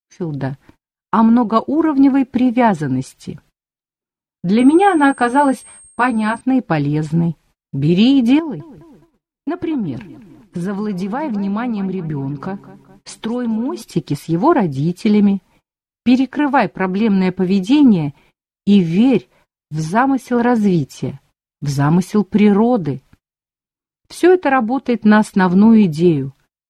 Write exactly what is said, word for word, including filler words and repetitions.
Шилда, о многоуровневой привязанности. Для меня она оказалась понятной и полезной. Бери и делай. Например, завладевай вниманием ребенка, строй мостики с его родителями, перекрывай проблемное поведение и верь в замысел развития, в замысел природы. Все это работает на основную идею